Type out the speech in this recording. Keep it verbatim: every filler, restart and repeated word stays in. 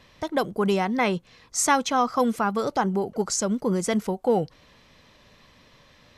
tác động của đề án này, sao cho không phá vỡ toàn bộ cuộc sống của người dân phố cổ.